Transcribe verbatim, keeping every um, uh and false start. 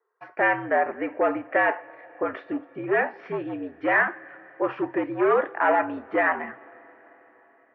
Estàndard de qualitat constructiva sigui mitjà o superior a la mitjana.